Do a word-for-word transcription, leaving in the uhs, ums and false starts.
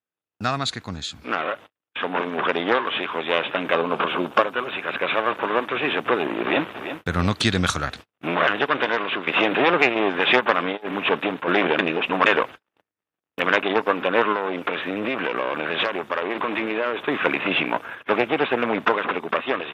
Nada más que con eso. Nada. Somos mujer y yo, los hijos ya están cada uno por su parte, las hijas casadas, por lo tanto sí se puede vivir bien, bien. Pero no quiere mejorar. Bueno, yo con tener lo suficiente. Yo lo que deseo para mí es mucho tiempo libre, amigos, numerero. De verdad que yo con tener lo imprescindible, lo necesario para vivir con dignidad, estoy felicísimo. Lo que quiero es tener muy pocas preocupaciones.